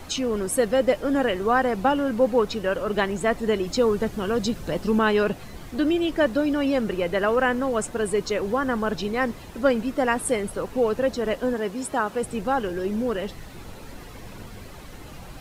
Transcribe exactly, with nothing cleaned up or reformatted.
și unu se vede în reluare balul bobocilor organizat de Liceul Tehnologic Petru Maior. Duminică doi noiembrie, de la ora nouăsprezece, Oana Mărginean vă invită la Senso cu o trecere în revista a festivalului Mureș.